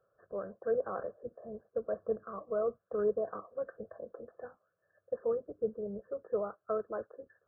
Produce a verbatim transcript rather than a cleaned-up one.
exploring three artists who changed the Western art world through their artworks and painting styles. Before we begin the initial tour, I would like to